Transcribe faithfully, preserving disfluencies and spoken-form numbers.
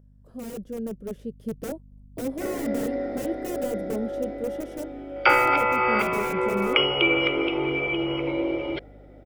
হওয়ার জন্য প্রশিক্ষিত অহল্যান্ডে হোলকার রাজবংশের প্রশাসক জন্য